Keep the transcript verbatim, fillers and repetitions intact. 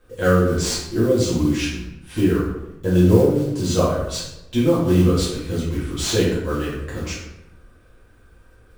Arrogance, irresolution, fear, and inordinate desires do not leave us because we forsake our native country.